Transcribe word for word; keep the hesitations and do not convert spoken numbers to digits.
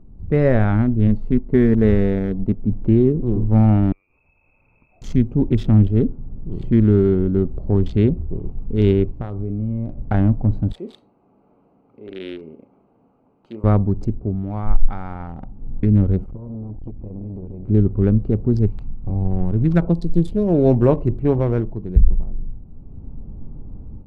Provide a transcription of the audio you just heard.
J'espère hein, bien sûr que les députés mmh. vont surtout échanger mmh. sur le, le projet mmh. et parvenir à un consensus et qui va aboutir pour moi à une réforme qui permet de régler le problème qui est posé. On révise la Constitution ou on bloque et puis on va vers le code électoral?